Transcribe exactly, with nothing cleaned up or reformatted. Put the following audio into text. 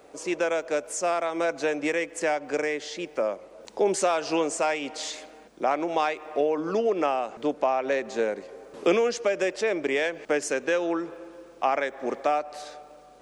Consideră că țara merge în direcția greșită. Cum s-a ajuns aici, la numai o lună după alegeri? În unsprezece decembrie, P S D-ul a repurtat